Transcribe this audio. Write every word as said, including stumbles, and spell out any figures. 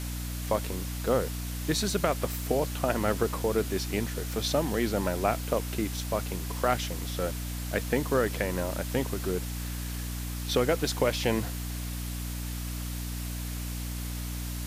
fucking go. This is about the fourth time I've recorded this intro. For some reason my laptop keeps fucking crashing, so I think we're okay now. I think we're good. So I got this question.